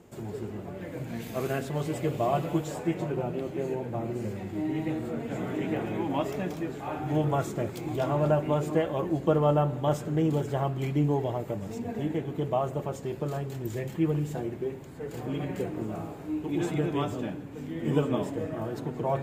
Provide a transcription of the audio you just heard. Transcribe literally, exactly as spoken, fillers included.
अब समोसे के बाद कुछ स्टिच लगाने होते हैं वो हम बाद में लगाएंगे। ठीक है ठीक है, वो मस्ट है, वो मस्ट है, यहाँ वाला मस्ट है और ऊपर वाला मस्ट नहीं, बस जहाँ ब्लीडिंग हो वहाँ का मस्ट है। ठीक है, क्योंकि बाज़ दफ़ा स्टेपल लाइन मिजेंट्री वाली साइड पे ब्लीड करते हैं तो उसमें इधर मस्ट है। हाँ, इसको क्रॉस